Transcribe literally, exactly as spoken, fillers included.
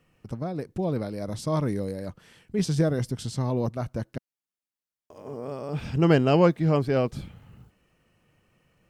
väli, puolivälierä-sarjoja, ja missä järjestyksessä haluat lähteä käymään? No mennään vaikka ihan sieltä